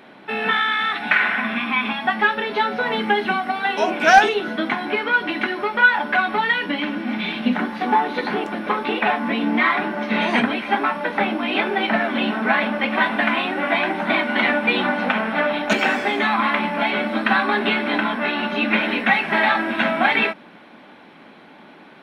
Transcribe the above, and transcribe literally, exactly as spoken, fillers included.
Okay. He's the boogie boogie bugle by a company bing. He puts the boys to sleep with boogie every night and wakes them up the same way in the early bright. They clap their hands and stamp their feet because they know how he plays. When someone gives him a beat, he really breaks it up. But he